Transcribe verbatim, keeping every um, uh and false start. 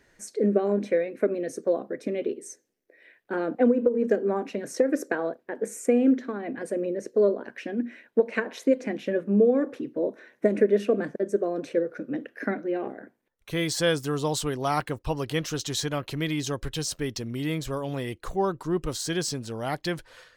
in volunteering for municipal opportunities. Um, and we believe that launching a service ballot at the same time as a municipal election will catch the attention of more people than traditional methods of volunteer recruitment currently are. Kay says there is also a lack of public interest to sit on committees or participate in meetings where only a core group of citizens are active.